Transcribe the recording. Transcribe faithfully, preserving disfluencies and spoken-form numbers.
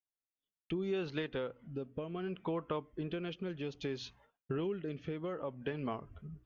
Two years later, the Permanent Court of International Justice ruled in favor of Denmark.